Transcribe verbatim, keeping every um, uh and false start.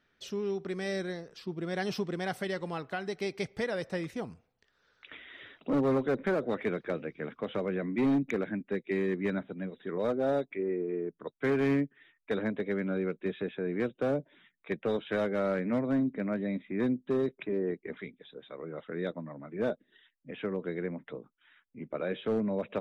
Su primer, su primer año, su primera feria como alcalde. ¿Qué, qué espera de esta edición? Bueno, pues lo que espera cualquier alcalde, que las cosas vayan bien, que la gente que viene a hacer negocio lo haga, que prospere, que la gente que viene a divertirse se divierta, que todo se haga en orden, que no haya incidentes, que, que en fin, que se desarrolle la feria con normalidad. Eso es lo que queremos todos. Y para eso no basta